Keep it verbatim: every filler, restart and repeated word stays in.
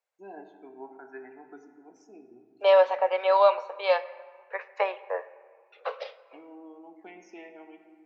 É, acho que eu vou fazer a mesma coisa que você, né? Meu, essa academia eu amo, sabia? Perfeita. Eu não conhecia realmente.